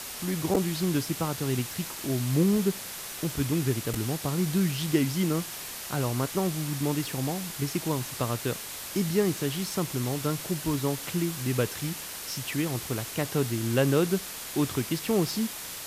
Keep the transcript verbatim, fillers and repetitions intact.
plus grande usine de séparateurs électriques au monde. On peut donc véritablement parler de giga-usine. Hein. Alors maintenant, vous vous demandez sûrement, mais c'est quoi un séparateur ? Eh bien, il s'agit simplement d'un composant clé des batteries situé entre la cathode et l'anode. Autre question aussi,